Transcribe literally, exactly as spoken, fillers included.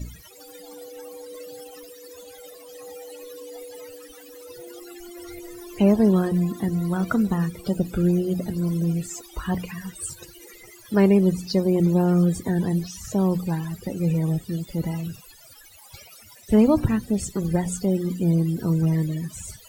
Hey everyone, and welcome back to the Breathe and Release podcast. My name is Jillian Rose, and I'm so glad that you're here with me today. Today we'll practice resting in awareness,